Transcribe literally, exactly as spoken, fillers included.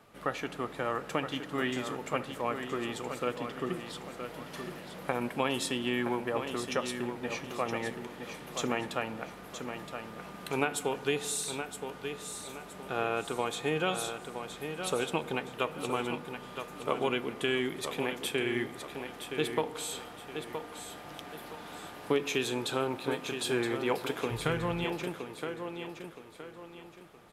pressure to occur at twenty degrees or twenty-five degrees or thirty degrees, and my E C U will be able to adjust the ignition timing to maintain that. To maintain that. And that's what this and that's what this uh, device here does. So it's not connected up at the moment, but what it would do is connect to this box, this box, which is in turn connected to the optical encoder on the engine.